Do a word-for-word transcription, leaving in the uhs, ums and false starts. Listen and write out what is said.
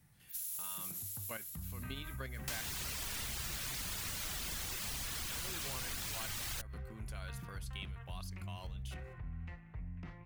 Um, but for me to bring it back, I really wanted to watch Trevor Kuntar's first game at Boston College.